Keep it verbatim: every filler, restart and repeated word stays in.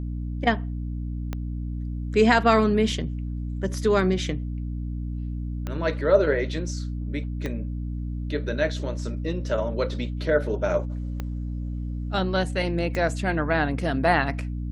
Yeah. We have our own mission. Let's do our mission. Unlike your other agents, we can give the next one some intel on what to be careful about. Unless they make us turn around and come back.